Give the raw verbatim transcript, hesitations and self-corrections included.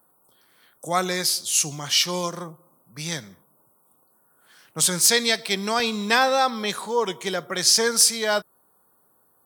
¿Cuál es su mayor bien? Nos enseña que no hay nada mejor que la presencia